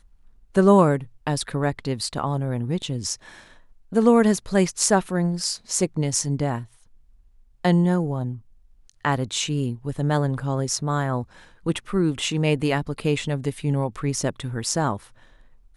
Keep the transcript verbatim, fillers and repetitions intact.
The Lord, as correctives to honor and riches, the Lord has placed sufferings, sickness, and death. And no one, added she, with a melancholy smile, which proved she made the application of the funeral precept to herself,